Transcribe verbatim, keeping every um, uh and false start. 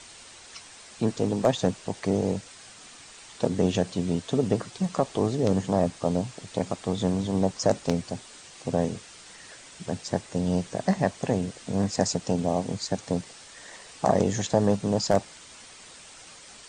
Entendo bastante, porque também já tive. Tudo bem que eu tinha catorze anos na época, né? Eu tinha catorze anos e um metro e setenta por aí. um metro e setenta, é, por aí. um metro e sessenta e nove, um metro e setenta. Aí justamente nessa